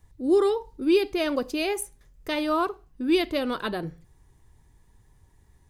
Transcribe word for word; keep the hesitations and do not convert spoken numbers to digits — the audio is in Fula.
wuro wiyetengo Thiès Kayor wiyeteno Adane